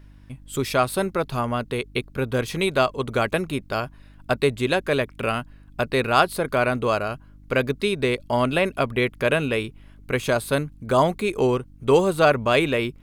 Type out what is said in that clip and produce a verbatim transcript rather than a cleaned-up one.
ਸੁਸ਼ਾਸਨ ਪ੍ਰਥਾਵਾਂ ਤੇ ਇੱਕ ਪ੍ਰਦਰਸ਼ਨੀ ਦਾ ਉਦਘਾਟਨ ਕੀਤਾ ਅਤੇ ਜ਼ਿਲ੍ਹਾ ਕਲੈਕਟਰਾਂ ਅਤੇ ਰਾਜ ਸਰਕਾਰਾਂ ਦੁਆਰਾ ਪ੍ਰਗਤੀ ਦੇ ਔਨਲਾਈਨ ਅਪਡੇਟ ਕਰਨ ਲਈ ਪ੍ਰਸ਼ਾਸਨ ਗਾਓਂ ਕੀ ਔਰ ਦੋ ਹਜ਼ਾਰ ਬਾਈ ਲਈ